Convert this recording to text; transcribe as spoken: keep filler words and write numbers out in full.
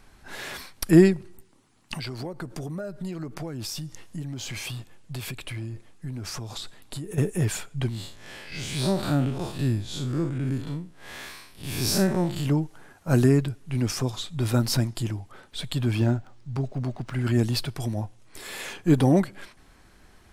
Et je vois que pour maintenir le poids ici, il me suffit d'effectuer une force qui est F demi. Je suis en train de porter ce bloc de béton qui fait cinquante kilos à l'aide d'une force de vingt-cinq kilos, ce qui devient beaucoup, beaucoup plus réaliste pour moi. Et donc,